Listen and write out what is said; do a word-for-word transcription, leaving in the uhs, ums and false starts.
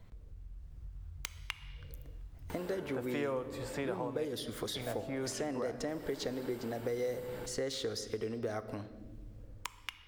The field, you see the whole bay for send the temperature in the Celsius, it don't be a